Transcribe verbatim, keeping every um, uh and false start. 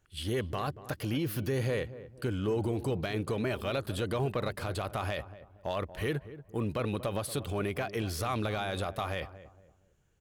یہ بات تکلیف دہ ہے کہ لوگوں کو بینکوں میں غلط جگہوں پر رکھا جاتا ہے اور پھر ان پر متوسط ہونے کا الزام لگایا جاتا ہے۔